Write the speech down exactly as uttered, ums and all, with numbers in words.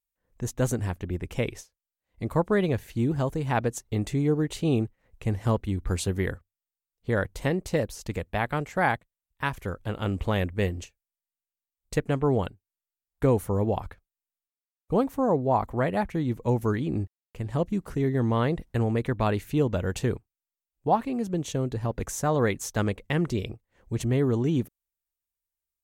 This doesn't have to be the case. Incorporating a few healthy habits into your routine can help you persevere. Here are ten tips to get back on track after an unplanned binge. Tip number one, go for a walk. Going for a walk right after you've overeaten can help you clear your mind and will make your body feel better too. Walking has been shown to help accelerate stomach emptying, which may relieve